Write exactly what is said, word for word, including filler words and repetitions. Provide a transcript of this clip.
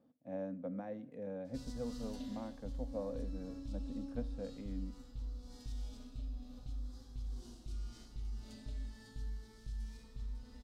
En bij mij uh, heeft het heel veel te maken toch wel even met de interesse in